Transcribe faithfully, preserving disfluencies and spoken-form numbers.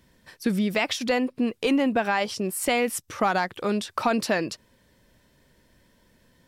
sowie Werkstudenten in den Bereichen Sales, Product und Content.